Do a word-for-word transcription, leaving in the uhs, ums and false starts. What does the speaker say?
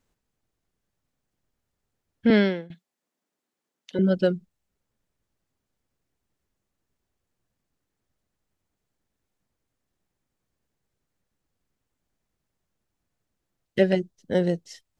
Hımm. Anladım. Evet, evet.